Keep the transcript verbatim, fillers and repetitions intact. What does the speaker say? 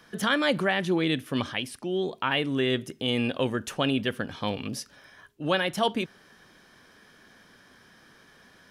The time I graduated from high school, I lived in over twenty different homes. When I tell people